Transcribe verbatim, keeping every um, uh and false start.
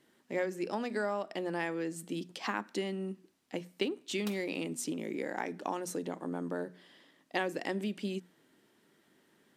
Like, I was the only girl, and then I was the captain, I think, junior and senior year. I honestly don't remember. And I was the M V P.